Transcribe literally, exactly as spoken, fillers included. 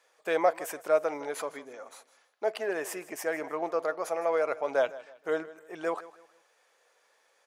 temas que se tratan en esos videos. No quiere decir que si alguien pregunta otra cosa no la voy a responder, pero el, el,